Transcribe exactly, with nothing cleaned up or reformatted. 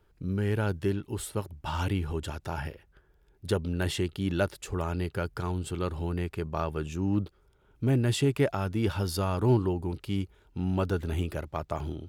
میرا دل اس وقت بھاری ہو جاتا ہے جب نشے کی لت چھڑانے کا کاؤنسلر ہونے کے باوجود میں نشے کے عادی ہزاروں لوگوں کی مدد نہیں کر پاتا ہوں۔